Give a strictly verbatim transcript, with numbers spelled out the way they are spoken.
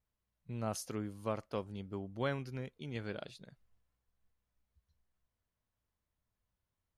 "Nastrój w wartowni był błędny i niewyraźny."